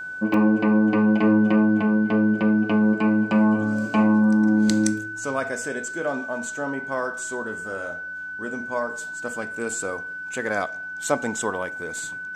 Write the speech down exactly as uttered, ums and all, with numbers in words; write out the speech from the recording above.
So like I said, it's good on, on strummy parts, sort of uh, rhythm parts, stuff like this, so check it out. Something sort of like this.